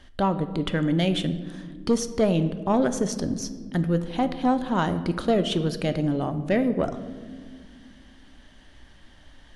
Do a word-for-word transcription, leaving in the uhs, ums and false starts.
dogged determination, disdained all assistance, and with head held high declared she was getting along very well.